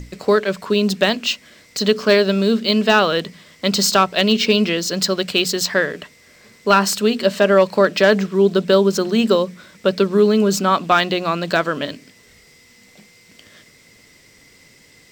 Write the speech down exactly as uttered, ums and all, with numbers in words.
the Court of Queen's Bench to declare the move invalid and to stop any changes until the case is heard. Last week, a federal court judge ruled the bill was illegal, but the ruling was not binding on the government.